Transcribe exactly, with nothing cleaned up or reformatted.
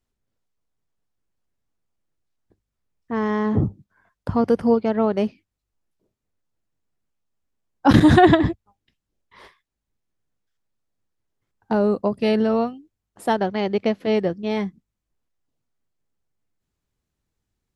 À, thôi tôi thua cho rồi đi. Ừ, ok luôn. Sao đợt này đi cà phê được nha.